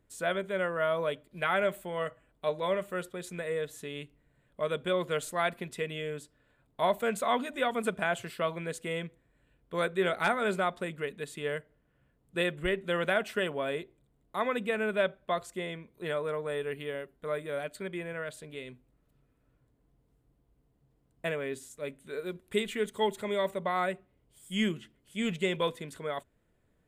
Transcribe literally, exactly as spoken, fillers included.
seventh in a row, like nine and four, alone in first place in the A F C. While the Bills, their slide continues. Offense, I'll give the offensive pass for struggling this game. But, you know, Allen has not played great this year. They have great, they're without Trey White. I'm going to get into that Bucs game, you know, a little later here. But, like, you know, that's going to be an interesting game. Anyways, like, the, the Patriots-Colts coming off the bye. Huge, huge game, both teams coming off.